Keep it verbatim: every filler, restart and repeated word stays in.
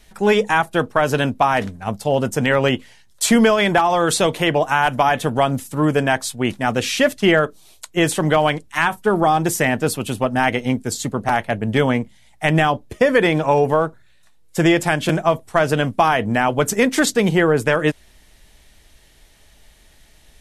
After President Biden. I'm told it's a nearly two million dollars or so cable ad buy to run through the next week. Now, the shift here is from going after Ron DeSantis, which is what MAGA Incorporated, the super PAC, had been doing, and now pivoting over to the attention of President Biden. Now, what's interesting here is there is